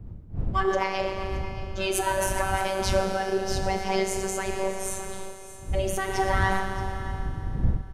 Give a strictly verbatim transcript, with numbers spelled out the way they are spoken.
One day, Jesus got into a boat with his disciples, and he said to them,